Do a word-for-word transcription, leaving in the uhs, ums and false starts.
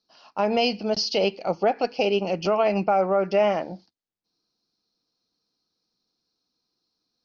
I made the mistake of replicating a drawing by Rodin.